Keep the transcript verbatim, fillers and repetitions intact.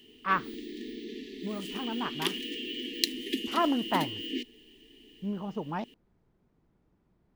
อ่ะมึงลองชั่งน้ำหนักนะถ้ามึงแต่งมึงมีความสุขไหม